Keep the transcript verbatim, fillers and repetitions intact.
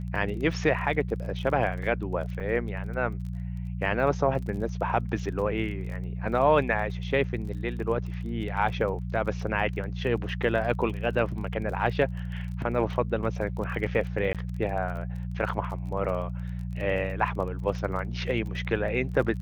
يعني نفسي حاجة تبقى شبه غدوة، فاهم؟ يعني أنا يعني أنا مثلًا واحد من الناس باحبذ اللي هو إيه، يعني أنا آه إن ش شايف إن الليل دلوقتي فيه عشا وبتاع، بس أنا عادي ما عنديش أي مشكلة آكل غدا في مكان العشا. فأنا بافضّل مثلًا يكون حاجة فيها فراخ، فيها فراخ محمّرة، آآ لحمة بالبصل، ما عنديش أي مشكلة. أنت بت